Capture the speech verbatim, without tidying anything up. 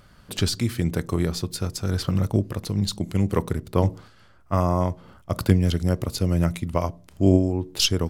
Český fintechový asociace, kde jsme měli takovou pracovní skupinu pro krypto a aktivně, řekněme, pracujeme nějaký dva a půl, tři